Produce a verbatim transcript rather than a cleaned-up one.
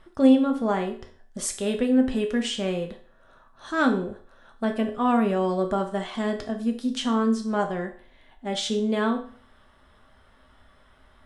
gleam of light, escaping the paper shade, hung like an aureole above the head of Yuki-chan's mother as she knelt